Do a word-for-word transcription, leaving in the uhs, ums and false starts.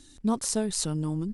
Not so, Sir Norman.